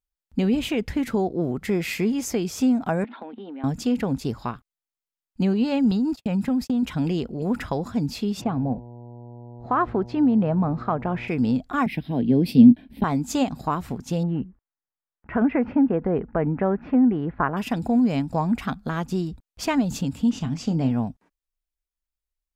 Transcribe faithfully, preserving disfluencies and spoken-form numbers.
纽约市推出五至十一岁新儿童疫苗接种计划。纽约民权中心成立无仇恨区项目。华府居民联盟号召市民二十号游行反建华府监狱。城市清洁队本周清理法拉盛公园广场垃圾。下面请听详细内容。